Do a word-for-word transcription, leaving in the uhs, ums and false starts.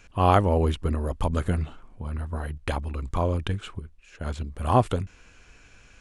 I've always been a Republican whenever I dabbled in politics, which hasn't been often.